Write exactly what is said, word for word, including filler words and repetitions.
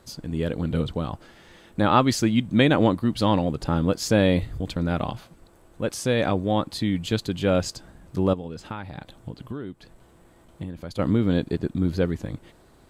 in the edit window as well. Now, obviously, you may not want groups on all the time. Let's say, we'll turn that off. Let's say I want to just adjust the level of this hi-hat. Well, it's grouped, and if I start moving it, it, it moves everything.